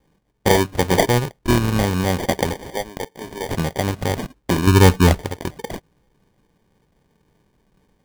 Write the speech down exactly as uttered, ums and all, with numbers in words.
El profesor y una inmensa colección de puzzles mecánicos y libros didácticos.